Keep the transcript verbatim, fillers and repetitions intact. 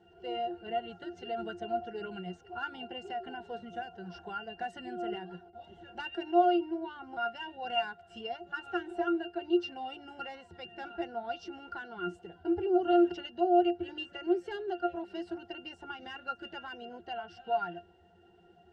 de realitățile învățământului românesc. Am impresia că n-a fost niciodată în școală, ca să ne înțeleagă. Dacă noi nu am avea o reacție, asta înseamnă că nici noi nu respectăm pe noi și munca noastră. În primul rând, cele două ore primite nu înseamnă că profesorul trebuie să mai meargă câteva minute la școală.